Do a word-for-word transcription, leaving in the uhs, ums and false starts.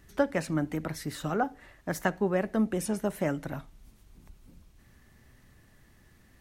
que es manté per si sola, està cobert amb peces de feltre.